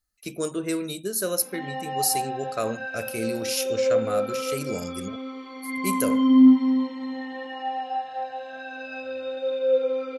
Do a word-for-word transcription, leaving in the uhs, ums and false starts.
que quando reunidas elas permitem você invocar um- aquele o, ch- o chamado Shenlong, né? Então,